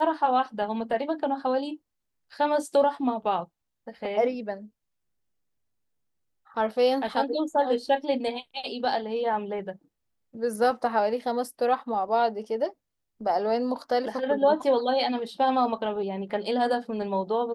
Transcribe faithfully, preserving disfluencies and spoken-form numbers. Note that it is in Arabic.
طرحة واحدة، هما تقريبا كانوا حوالي خمس طرح مع بعض، تخيل. تقريبا حرفيا عشان حوالي توصل للشكل النهائي بقى اللي هي عاملاه ده. بالظبط حوالي خمس طرح مع بعض كده بألوان مختلفة لحد كلهم. دلوقتي والله انا مش فاهمة هما كانوا يعني كان ايه الهدف من الموضوع،